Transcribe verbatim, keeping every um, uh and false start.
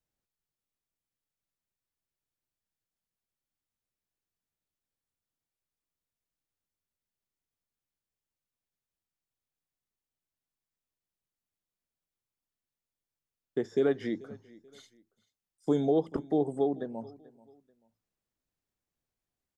Terceira dica. Fui morto por Voldemort.